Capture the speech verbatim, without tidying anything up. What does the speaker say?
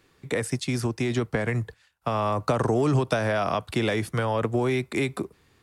एक ऐसी चीज़ होती है जो पेरेंट का रोल होता है आपकी लाइफ में, और वो एक एक